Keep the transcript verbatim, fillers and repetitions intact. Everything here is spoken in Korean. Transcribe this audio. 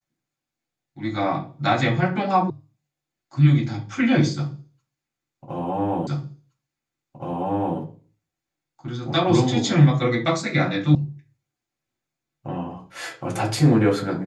우리가 낮에 활동하고 근육이 다 풀려 있어. 아, 아, 그래서 어, 따로 그런 스트레칭을 거구나. 막 그렇게 빡세게 안 해도 아, 아, 다친 운이었으니까